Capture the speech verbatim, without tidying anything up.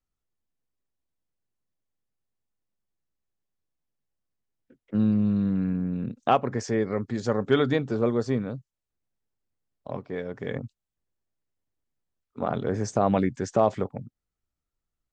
Mm, ah, porque se rompió, se rompió los dientes o algo así, ¿no? Ok, ok. Vale, ese estaba malito, estaba flojo.